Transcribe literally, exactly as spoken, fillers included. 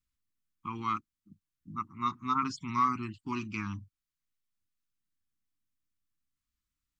هو ن- ن- نهر اسمه نهر الفولجا.